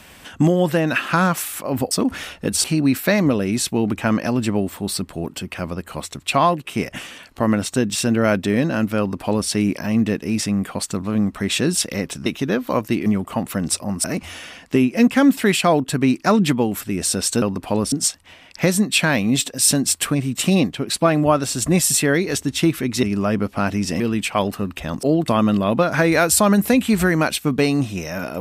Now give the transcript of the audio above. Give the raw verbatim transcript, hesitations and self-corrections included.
More than half of also its Kiwi families will become eligible for support to cover the cost of childcare. Prime Minister Jacinda Ardern unveiled the policy aimed at easing cost of living pressures at the executive of the annual conference on Saturday. The income threshold to be eligible for the assistance of the policies hasn't changed since twenty ten. To explain why this is necessary is the Chief Executive of the Labour Party's Early Childhood Council, Simon Lauber. Hey, uh, Simon, thank you very much for being here